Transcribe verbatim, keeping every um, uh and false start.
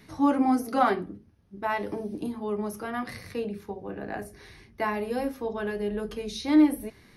هرمزگان، بله اون این هرمزگان هم خیلی فوق العاده است. دریای فوق العاده، لوکیشن